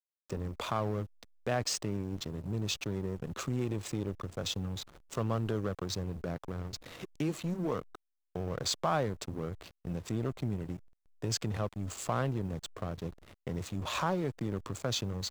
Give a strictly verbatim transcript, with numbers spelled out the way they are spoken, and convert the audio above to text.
and empower backstage and administrative and creative theater professionals from underrepresented backgrounds. If you work or aspire to work in the theater community, this can help you find your next project. And if you hire theater professionals,